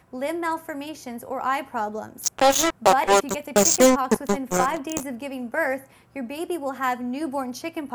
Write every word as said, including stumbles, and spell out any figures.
limb malformations, or eye problems. But if you get the chickenpox within five days of giving birth, your baby will have newborn chickenpox.